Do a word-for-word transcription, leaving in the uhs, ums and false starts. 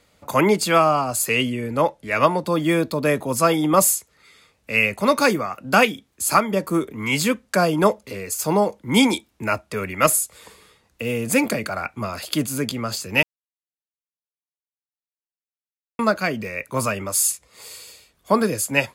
こんにちは、声優の山本優斗でございます。えー、この回はだいさんびゃくにじゅっかいの、えー、そのにになっております。えー、前回からまあ引き続きましてね、こんな回でございます。ほんでですね、